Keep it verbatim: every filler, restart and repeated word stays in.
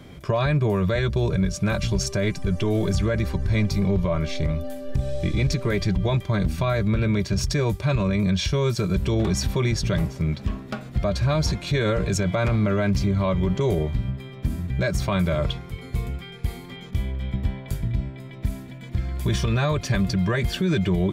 Prime bore available in its natural state, the door is ready for painting or varnishing. The integrated one point five millimeter steel paneling ensures that the door is fully strengthened. But how secure is a Banham Meranti hardwood door? Let's find out. We shall now attempt to break through the door